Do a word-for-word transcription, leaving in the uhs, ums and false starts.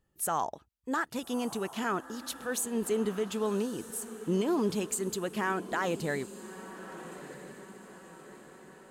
It's all, not taking into account each person's individual needs. Noom takes into account dietary